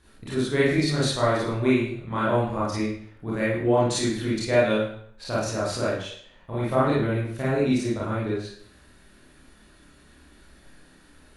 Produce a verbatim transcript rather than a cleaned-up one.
It was greatly to my surprise when we, my own party, with a one, two, three together, started our sledge, and we found it running fairly easily behind us.